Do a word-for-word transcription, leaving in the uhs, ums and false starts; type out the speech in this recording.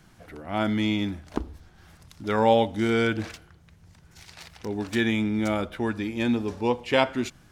I mean, they're all good, but we're getting uh, toward the end of the book. Chapters